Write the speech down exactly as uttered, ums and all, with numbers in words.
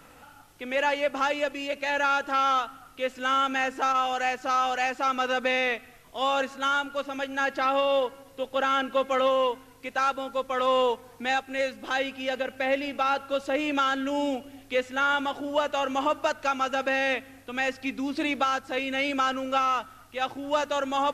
कि मेरा ये भाई अभी ये कह रहा था कि इस्लाम ऐसा और ऐसा और ऐसा मजहब है, और इस्लाम को समझना चाहो तो कुरान को पढ़ो, किताबों को पढ़ो। मैं अपने इस भाई की अगर पहली बात को सही मान लूं कि इस्लाम अखुवत और मोहब्बत का मजहब है, तो मैं इसकी दूसरी बात सही नहीं मानूंगा कि अखुवत और मोहब्बत